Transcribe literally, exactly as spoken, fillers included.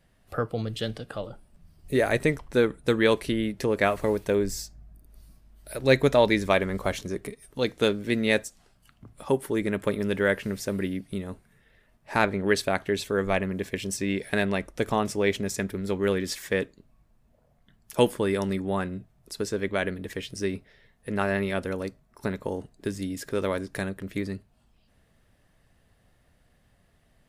purple magenta color. Yeah, I think the the real key to look out for with those, like with all these vitamin questions, it, like the vignettes, hopefully going to point you in the direction of somebody, you know, having risk factors for a vitamin deficiency, and then like the constellation of symptoms will really just fit, hopefully, only one specific vitamin deficiency and not any other like clinical disease, because otherwise it's kind of confusing.